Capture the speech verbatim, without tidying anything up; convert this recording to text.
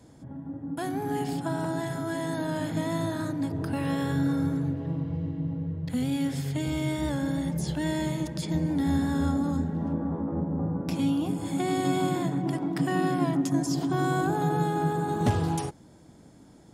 When we falling with our head on the ground, do you feel it's reaching now? Can you hear the curtains fall?